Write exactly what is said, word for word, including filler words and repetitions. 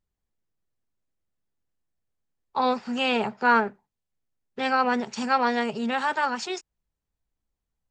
어, 그게 약간 내가 만약, 제가 만약에 일을 하다가